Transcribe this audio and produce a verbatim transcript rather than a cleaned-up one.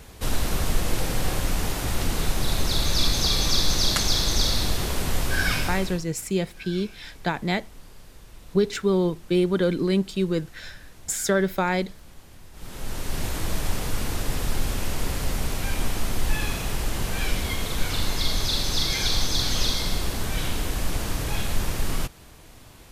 Advisors is C F P dot net, which will be able to link you with certified